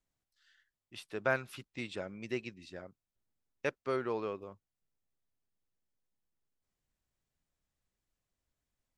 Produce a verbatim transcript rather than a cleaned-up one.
İşte ben fit diyeceğim, mide gideceğim. Hep böyle oluyordu.